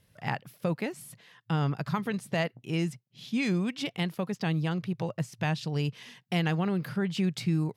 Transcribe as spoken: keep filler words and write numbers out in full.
at Focus, um, a conference that is huge and focused on young people especially. And I want to encourage you to